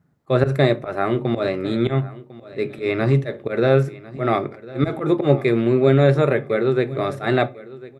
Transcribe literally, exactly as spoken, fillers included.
Cosas que me pasaron como de niño, de que no sé si te acuerdas, bueno, yo me acuerdo como que muy bueno de esos recuerdos de que cuando estaba en la